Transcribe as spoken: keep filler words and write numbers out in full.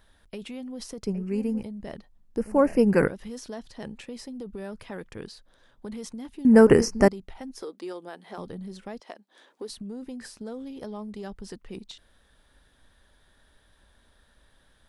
Adrian was sitting Adrian reading in bed, the forefinger of his left hand tracing the Braille characters, when his nephew noticed that the pencil the old man held in his right hand was moving slowly along the opposite page.